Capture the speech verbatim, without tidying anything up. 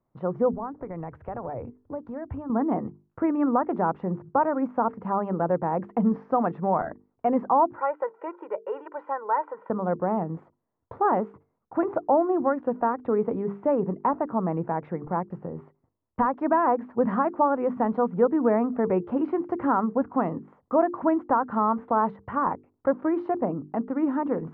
essentials you'll want for your next getaway, like European linen, premium luggage options, buttery soft Italian leather bags, and so much more. And is all priced at fifty to eighty percent less than similar brands. Plus, Quince only works with factories that use safe and ethical manufacturing practices. Pack your bags with high-quality essentials you'll be wearing for vacations to come with Quince. Go to quince dot com slash pack for free shipping and three hundred